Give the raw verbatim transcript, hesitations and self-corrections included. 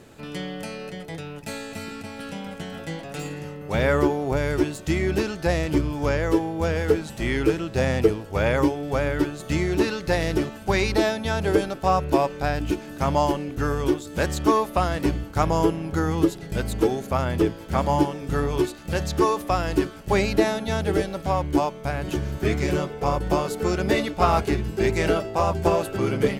Where, oh, where is dear little Daniel? Where, oh, where is dear little Daniel? Where, oh, where is dear little Daniel? Way down yonder in the pawpaw patch. Come on, girls, let's go find him. Come on, girls, let's go find him. Come on, girls, let's go find him. Way down yonder in the pawpaw patch. Picking up pawpaws, put 'em in your pocket. Picking up pawpaws, put 'em in